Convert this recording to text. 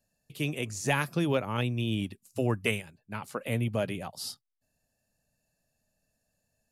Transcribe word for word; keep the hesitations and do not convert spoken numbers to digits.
making exactly what I need for Dan, not for anybody else.